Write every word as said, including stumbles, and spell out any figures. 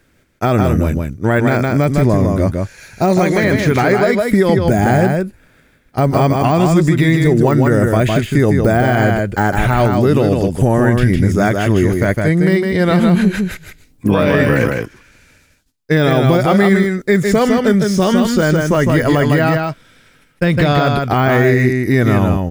I don't know, I don't know when. when. Right, right not, not, not too long, long ago. ago. I was like, man, should I like, like feel, feel bad? bad? I'm, I'm, I'm honestly, honestly beginning, beginning to wonder, wonder if I should, I should feel, feel bad at how little, little the quarantine, quarantine is actually affecting me, me, you know? right, right, right. You know, but, but I mean, in, in some in some, some sense, like, like, yeah, like, yeah, thank God, God I, you know,